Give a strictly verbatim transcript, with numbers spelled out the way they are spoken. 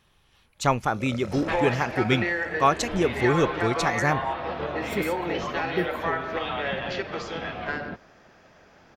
Trong phạm vi nhiệm vụ quyền hạn của mình, có trách nhiệm phối hợp với trại giam.